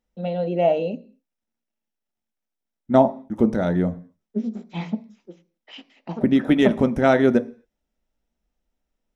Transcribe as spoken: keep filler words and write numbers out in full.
Meno di lei? No, il contrario. Quindi, quindi è il contrario de-